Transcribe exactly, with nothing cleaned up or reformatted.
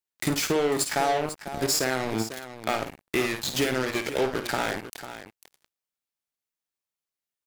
controls how the sound um, is generated over time.